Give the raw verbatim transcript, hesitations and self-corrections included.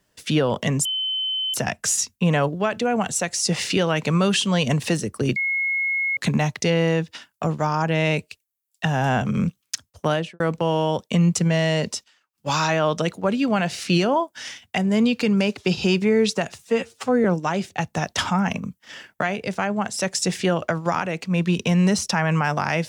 feel in sex? You know, what do I want sex to feel like emotionally and physically? Connective, erotic, um, pleasurable, intimate, wild. Like, what do you want to feel? And then you can make behaviors that fit for your life at that time, right? If I want sex to feel erotic, maybe in this time in my life,